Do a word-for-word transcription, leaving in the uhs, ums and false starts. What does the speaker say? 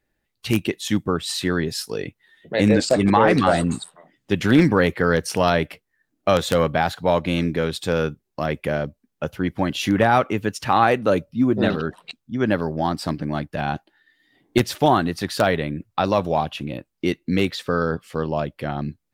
take it super seriously. Right, in, the, in my mind, the Dream Breaker, it's like, oh, so a basketball game goes to like a, a three point shootout if it's tied. Like you would mm. never, you would never want something like that. It's fun. It's exciting. I love watching it. It makes for for like um,